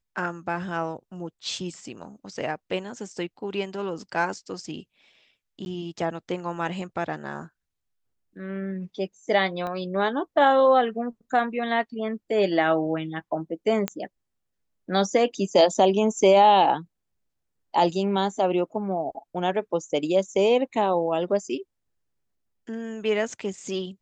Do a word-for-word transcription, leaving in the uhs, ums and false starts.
han bajado muchísimo. O sea, apenas estoy cubriendo los gastos y, y ya no tengo margen para nada. Mm, qué extraño. ¿Y no ha notado algún cambio en la clientela o en la competencia? No sé, quizás alguien sea, alguien más abrió como una repostería cerca o algo así. Mm, vieras que sí.